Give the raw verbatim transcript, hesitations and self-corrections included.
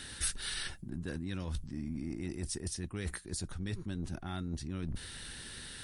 you know, it's it's a great it's a commitment, and you know.